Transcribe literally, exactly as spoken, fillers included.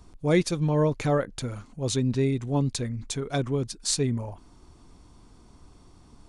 Weight of moral character was indeed wanting to Edward Seymour.